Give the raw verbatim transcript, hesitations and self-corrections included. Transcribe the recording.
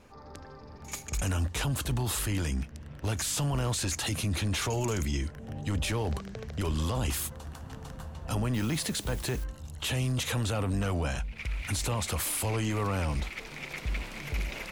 An uncomfortable feeling, like someone else is taking control over you, your job, your life. And when you least expect it, change comes out of nowhere and starts to follow you around.